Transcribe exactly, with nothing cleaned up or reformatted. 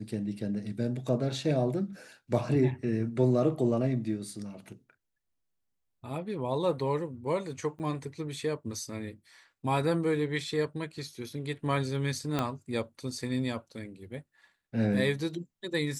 kendi kendine. E ben bu kadar şey aldım. Bari e, bunları kullanayım diyorsun artık. Abi valla doğru. Bu arada çok mantıklı bir şey yapmışsın. Hani madem böyle bir şey yapmak istiyorsun git malzemesini al. Yaptın senin yaptığın gibi. Evet. Evde durunca da insan